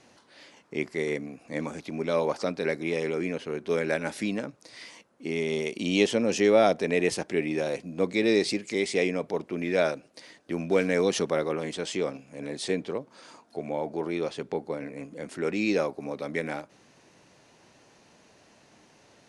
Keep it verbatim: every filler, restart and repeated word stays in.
eh, que hemos estimulado bastante la cría del ovino, sobre todo en lana fina, eh, y eso nos lleva a tener esas prioridades. No quiere decir que si hay una oportunidad de un buen negocio para colonización en el centro, como ha ocurrido hace poco en, en Florida o como también ha